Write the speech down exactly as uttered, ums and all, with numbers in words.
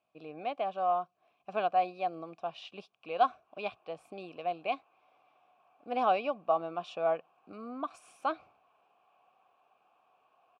i livet mitt. Jeg, er så, jeg føler at jeg er gjennom tvers lykkelig da, og hjertet smiler veldig. Men jeg har jo jobbet med meg selv masse.